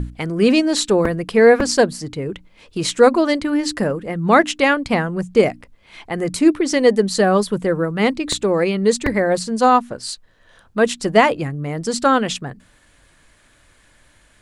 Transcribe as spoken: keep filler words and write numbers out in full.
and leaving the store in the care of a substitute, he struggled into his coat and marched downtown with Dick, and the two presented themselves with their romantic story in Mister Harrison's office, much to that young man's astonishment.